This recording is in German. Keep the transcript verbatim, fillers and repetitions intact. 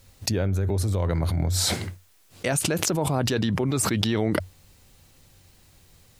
die einem sehr große Sorge machen muss. Erst letzte Woche hat ja die Bundesregierung